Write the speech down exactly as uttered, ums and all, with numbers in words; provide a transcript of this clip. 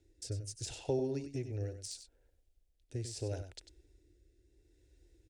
Since this holy ignorance, they slept.